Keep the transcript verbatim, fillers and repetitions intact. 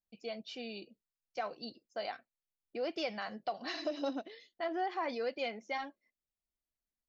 间去交易，这样有一点难懂，但是它有一点像